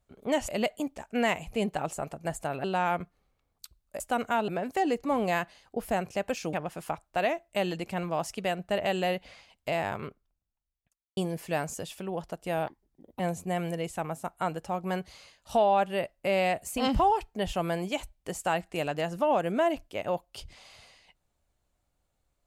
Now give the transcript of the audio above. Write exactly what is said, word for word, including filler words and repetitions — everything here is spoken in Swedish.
näst, eller inte, nej, det är inte alls sant att nästan alla, nästan alla, men väldigt många offentliga personer kan vara författare, eller det kan vara skribenter, eller eh, influencers, förlåt att jag ens nämner det i samma andetag, men har eh, sin mm. partner som en jättestark del av deras varumärke, och